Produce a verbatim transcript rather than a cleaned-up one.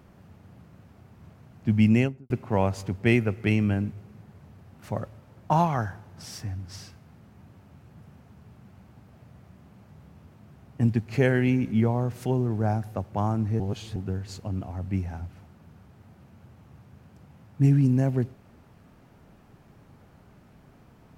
to be nailed to the cross to pay the payment for our sins and to carry your full wrath upon His shoulders on our behalf. May we never